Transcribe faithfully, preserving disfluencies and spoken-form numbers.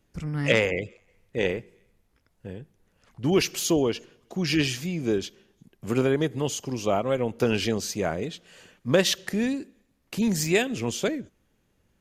Não é? É, é, é. Duas pessoas cujas vidas verdadeiramente não se cruzaram, eram tangenciais, mas que quinze anos, não sei,